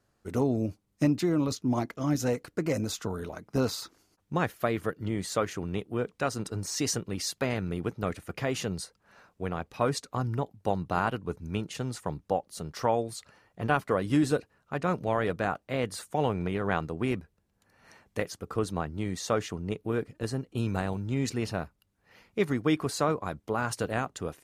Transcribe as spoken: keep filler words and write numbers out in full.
it all. And journalist Mike Isaac began the story like this. My favourite new social network doesn't incessantly spam me with notifications. When I post, I'm not bombarded with mentions from bots and trolls, and after I use it, I don't worry about ads following me around the web. That's because my new social network is an email newsletter. Every week or so, I blast it out to a